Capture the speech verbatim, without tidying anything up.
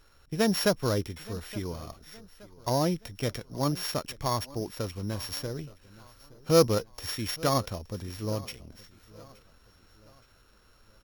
He then separated for a few hours, I to get at once such passports as were necessary, Herbert to see Startop at his lodgings.